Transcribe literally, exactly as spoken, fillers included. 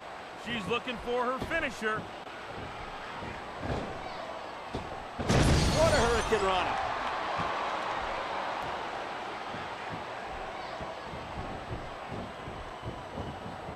She's looking for her finisher. What a hurricane rana.